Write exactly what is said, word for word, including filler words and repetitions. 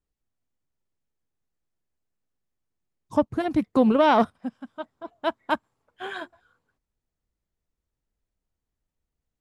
คบเพื่อนผิดกลุ่มหรือเปล่า